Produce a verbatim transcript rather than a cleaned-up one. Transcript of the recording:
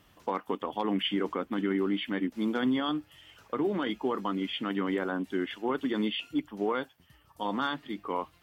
parkot, a halomsírokat nagyon jól ismerjük mindannyian. A római korban is nagyon jelentős volt, ugyanis itt volt a mátrika